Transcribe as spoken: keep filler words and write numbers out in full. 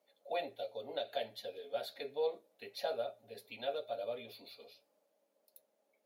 Cuenta con una cancha de básquetbol techada destinada para varios usos.